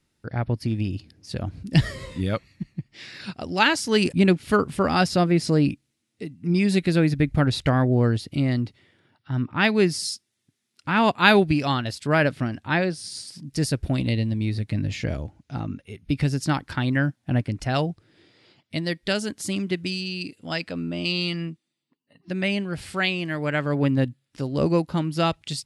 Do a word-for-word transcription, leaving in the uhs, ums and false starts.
for Apple T V. So, yep. uh, lastly, you know, for, for us, obviously, music is always a big part of Star Wars. And um, I was, I'll, I will be honest right up front, I was disappointed in the music in the show um, it, because it's not Kiner, and I can tell. And there doesn't seem to be like a main, the main refrain or whatever when the, the logo comes up. Just